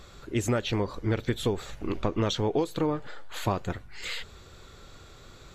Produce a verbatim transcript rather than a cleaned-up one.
из значимых мертвецов нашего острова Фатер.